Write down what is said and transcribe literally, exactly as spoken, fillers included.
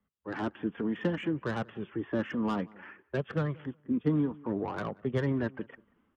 Perhaps it's a recession, perhaps it's recession-like. That's going to continue for a while, beginning that the